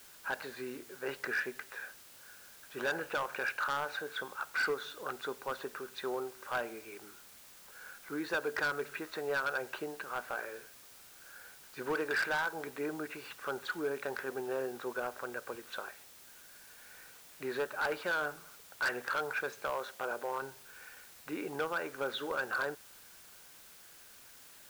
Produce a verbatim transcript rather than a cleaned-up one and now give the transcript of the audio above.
hatte sie weggeschickt. Sie landete auf der Straße zum Abschuss und zur Prostitution freigegeben. Luisa bekam mit vierzehn Jahren ein Kind, Raphael. Sie wurde geschlagen, gedemütigt, von Zuhältern, Kriminellen, sogar von der Polizei. Lisette Eicher, eine Krankenschwester aus Paderborn, die in Nova Iguazu ein Heim